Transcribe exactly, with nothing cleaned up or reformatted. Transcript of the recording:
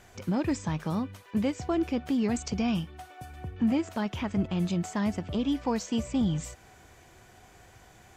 motorcycle, this one could be yours today. This bike has an engine size of eighty-four c c's.